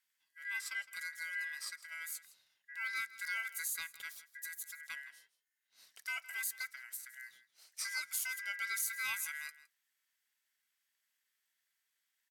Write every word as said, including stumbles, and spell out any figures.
Господи, связаны.